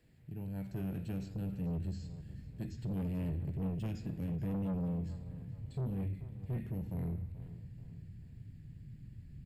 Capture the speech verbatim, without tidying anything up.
You don't have to adjust nothing, it just fits to my head. I can adjust it by bending these to my head profile.